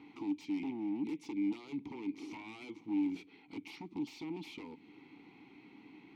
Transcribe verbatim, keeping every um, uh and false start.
Poutine. Mm-hmm. It's a nine point five with a triple somersault.